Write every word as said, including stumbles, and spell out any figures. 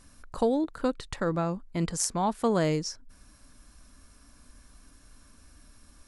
Cold-cooked turbot into small fillets.